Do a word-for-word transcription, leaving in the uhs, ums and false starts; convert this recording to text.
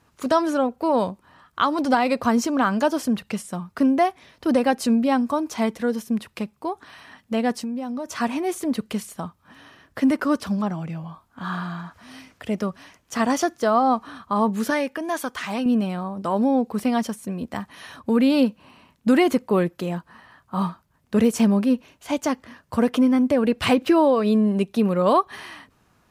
부담스럽고 아무도 나에게 관심을 안 가졌으면 좋겠어. 근데 또 내가 준비한 건 잘 들어줬으면 좋겠고 내가 준비한 거 잘 해냈으면 좋겠어. 근데 그거 정말 어려워. 아, 그래도 잘하셨죠? 어, 무사히 끝나서 다행이네요. 너무 고생하셨습니다. 우리 노래 듣고 올게요. 어, 노래 제목이 살짝 그렇기는 한데 우리 발표인 느낌으로